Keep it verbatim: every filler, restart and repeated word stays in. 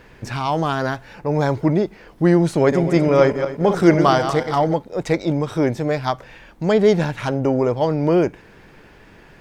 เช้ามานะโรงแรมคุณนี่วิวสวยจริงๆเลยเมื่อคืนมาเช็คเอาท์เช็คอินเมื่อคืนใช่ไหมครับไม่ได้ทันดูเลยเพราะมันมืด